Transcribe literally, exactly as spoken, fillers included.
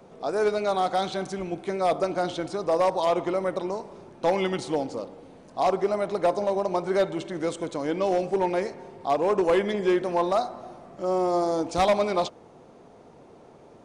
అదేవిధంగా నా కాన్స్టిట్యున్సీలు ముఖ్యంగా అద్దం కాన్స్టిట్యున్సీలో దాదాపు ఆరు కిలోమీటర్లు టౌన్ లిమిట్స్లో ఉంది సార్. ఆరు కిలోమీటర్ల గతంలో కూడా మంత్రి గారి దృష్టికి తీసుకొచ్చాం. ఎన్నో వంపులు ఉన్నాయి. ఆ రోడ్డు వైడనింగ్ చేయటం వల్ల చాలామంది నష్టం